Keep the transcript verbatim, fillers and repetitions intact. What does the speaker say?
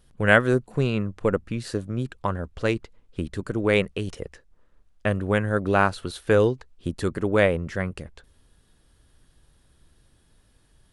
Whenever the queen put a piece of meat on her plate, he took it away and ate it, and when her glass was filled, he took it away and drank it.